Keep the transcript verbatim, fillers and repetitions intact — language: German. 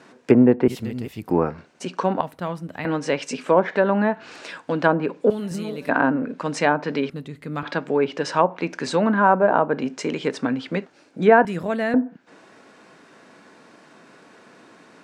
Binde dich mit der Figur. Ich komme auf tausendeinundsechzig Vorstellungen und dann die unzählige an Konzerte, die ich natürlich gemacht habe, wo ich das Hauptlied gesungen habe, aber die zähle ich jetzt mal nicht mit. Ja, die Rolle